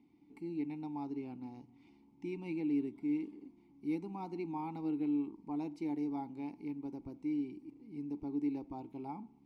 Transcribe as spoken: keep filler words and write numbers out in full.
என்னென்ன மாதிரியான தீமைகள் இருக்குது, எது மாதிரி மாணவர்கள் வளர்ச்சி அடைவாங்க என்பதை பற்றி இந்த பகுதியில் பார்க்கலாம்.